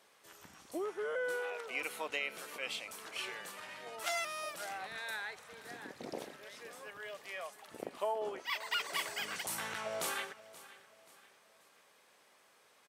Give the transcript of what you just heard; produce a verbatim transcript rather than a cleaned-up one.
Woohoo! Beautiful day for fishing, for sure. Yeah, I see that. This is the real deal. Holy